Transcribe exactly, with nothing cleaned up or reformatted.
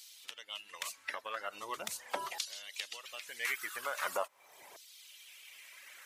ඒකට ගන්නවා. කපලා ගන්නකොට කැපුවට පස්සේ මේකේ කිසිම